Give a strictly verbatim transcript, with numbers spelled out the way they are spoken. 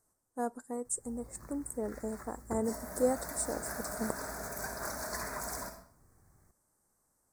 war bereits in der Stummfilmära eine begehrte Schauspielerin.